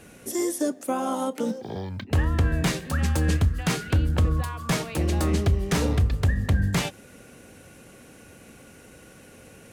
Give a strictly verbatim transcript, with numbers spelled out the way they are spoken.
This is a problem.